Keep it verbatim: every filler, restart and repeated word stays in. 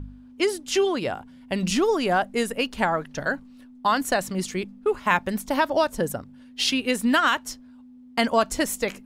is Julia. And Julia is a character on Sesame Street who happens to have autism. She is not an autistic